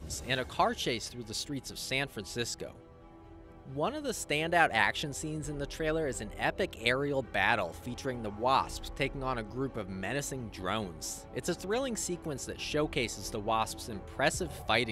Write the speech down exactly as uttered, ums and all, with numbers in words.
in a car chase through the streets of San Francisco. One of the standout action scenes in the trailer is an epic aerial battle featuring the Wasps taking on a group of menacing drones. It's a thrilling sequence that showcases the Wasps' impressive fighting